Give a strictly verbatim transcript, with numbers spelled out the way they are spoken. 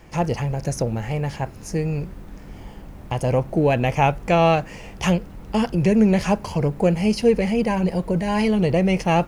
ภาพเดี๋ยวทางเราจะส่งมาให้นะครับซึ่งอาจจะรบกวนนะครับก็ทางอ่ะอีกเรื่องนึงนะครับขอรบกวนให้ช่วยไปให้ดาวใน Agoda ให้เราหน่อยได้ไหมครับ